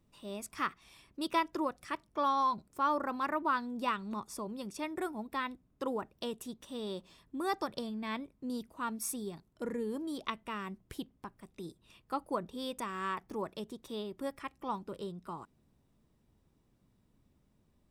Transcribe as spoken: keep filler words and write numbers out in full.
test ค่ะมีการตรวจคัดกรองเฝ้าระมัดระวังอย่างเหมาะสมอย่างเช่นเรื่องของการตรวจ เอ ที เค เมื่อตนเองนั้นมีความเสี่ยงหรือมีอาการผิดปกติก็ควรที่จะตรวจ เอ ที เค เพื่อคัดกรองตัวเองก่อน